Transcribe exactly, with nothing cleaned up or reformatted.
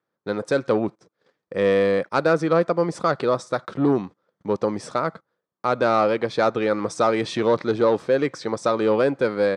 לנצל טעות. עד אז היא לא הייתה במשחק, היא לא עשתה כלום באותו משחק, עד הרגע שאדריאן מסר ישירות לז'ואו פליקס, שמסר ליורנטה,